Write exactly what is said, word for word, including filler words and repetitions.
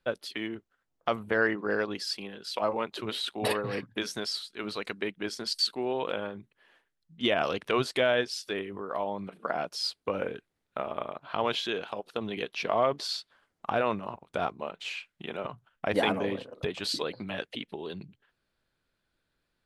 that too. I've very rarely seen it. So I went to a school where like business, it was like a big business school, and yeah, like those guys, they were all in the frats, but uh how much did it help them to get jobs? I don't know that much, you know. I Yeah, I think don't they really know they that much just like either. met people in